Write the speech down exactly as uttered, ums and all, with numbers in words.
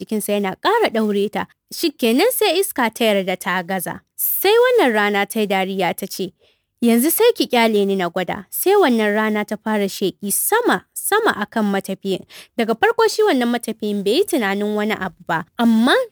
jikinsa yana ƙara ɗaure ta. Shikenan sai iska ta yarda ta gaza. Sai wannan rana ta yi dariya ta ce, yanzu sai ki ƙyale ni na gwada. Sai wannan rana ta fara sheƙi sama sama akan matafiyin. Daga farko shi wannan matafiyin bai yi tunanin wani abu ba, amma